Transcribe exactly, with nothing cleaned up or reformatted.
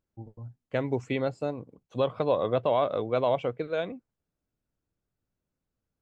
كام بوفيه مثلا؟ فطار غدا غدا وع- وغدا وعشاء كده يعني؟